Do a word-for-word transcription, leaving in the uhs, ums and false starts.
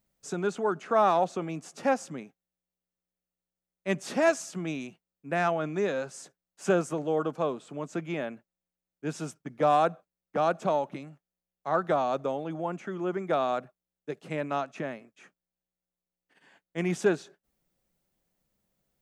And this word try also means test me. And test me now in this, says the Lord of hosts. Once again, this is the God, God talking, our God, the only one true living God that cannot change. And he says,